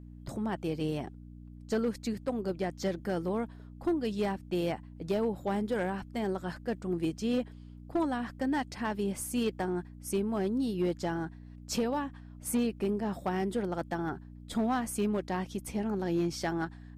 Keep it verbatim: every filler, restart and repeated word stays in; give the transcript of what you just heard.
Thuma dere. Jalu chitong ga ya jerga lor kong yaf de yau huanju raften la ka chung viji kong la kana chavi si dang si mo ni yue zhang chewa si genga huanju la dang chongwa si mo zha ki cherang la yin shang